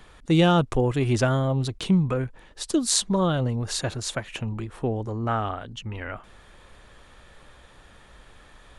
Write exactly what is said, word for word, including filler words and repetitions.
The yard porter, his arms akimbo, stood smiling with satisfaction before the large mirror.